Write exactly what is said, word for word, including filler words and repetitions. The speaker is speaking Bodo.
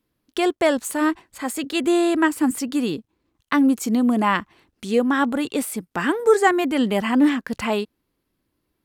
केल फेल्प्सआ सासे गेदेमा सानस्रिगिरि। आं मिथिनो मोना बियो माब्रै एसेबां बुरजा मेडेल देरहानो हाखोथाय!